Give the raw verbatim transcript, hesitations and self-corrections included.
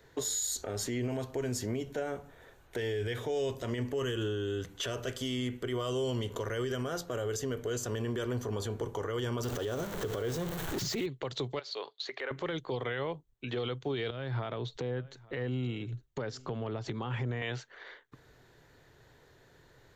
así nomás por encimita. Te dejo también por el chat aquí privado mi correo y demás para ver si me puedes también enviar la información por correo ya más detallada, ¿te parece? Sí, por supuesto. Si quiere por el correo, yo le pudiera dejar a usted el, pues como las imágenes,